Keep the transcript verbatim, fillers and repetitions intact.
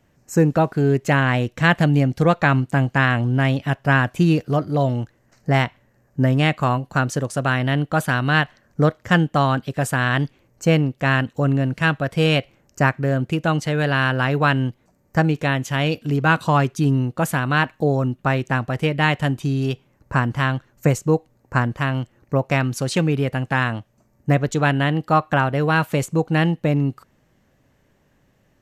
ซึ่งก็คือจ่ายค่าธรรมเนียมธุรกรรมต่างๆในอัตราที่ลดลงและในแง่ของความสะดวกสบายนั้นก็สามารถลดขั้นตอนเอกสารเช่นการโอนเงินข้ามประเทศจากเดิมที่ต้องใช้เวลาหลายวันถ้ามีการใช้ลีบาคอยจริงก็สามารถโอนไปต่างประเทศได้ทันทีผ่านทาง Facebook ผ่านทางโปรแกรมโซเชียลมีเดียต่างๆในปัจจุบันนั้นก็กล่าวได้ว่า Facebook นั้นเป็น